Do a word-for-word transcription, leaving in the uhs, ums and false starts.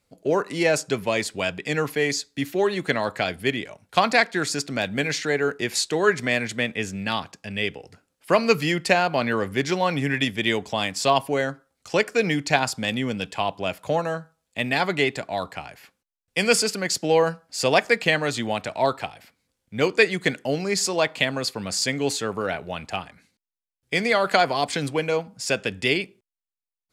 or E S Device Web Interface before you can archive video. Contact your system administrator if storage management is not enabled. From the View tab on your Avigilon Unity Video Client software, click the New Task menu in the top left corner and navigate to Archive. In the System Explorer, select the cameras you want to archive. Note that you can only select cameras from a single server at one time. In the Archive Options window, set the date,